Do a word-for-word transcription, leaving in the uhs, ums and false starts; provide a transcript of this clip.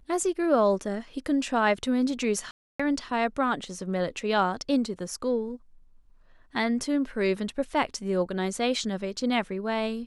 As he grew older, he contrived to introduce higher and higher branches of military art into the school, and to improve and perfect the organisation of it in every way.